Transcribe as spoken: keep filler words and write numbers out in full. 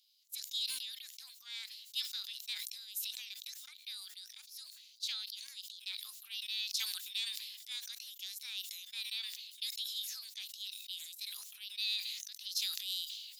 Dự kiến nếu được thông qua, việc bảo vệ tạm thời sẽ ngay lập tức bắt đầu được áp dụng cho những người tị nạn Ukraine trong một năm và có thể kéo dài tới ba năm nếu tình hình không cải thiện để người dân Ukraine có thể trở về